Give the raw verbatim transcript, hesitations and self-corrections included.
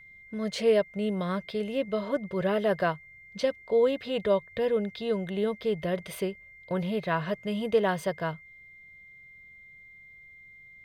मुझे अपनी माँ के लिए बहुत बुरा लगा जब कोई भी डॉक्टर उनकी उंगलियों के दर्द से उन्हें राहत नहीं दिला सका।